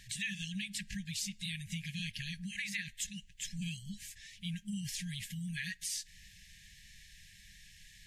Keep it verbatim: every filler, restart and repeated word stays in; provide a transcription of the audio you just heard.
To do that, I need to probably sit down and think of, okay, what is our top twelve in all three formats?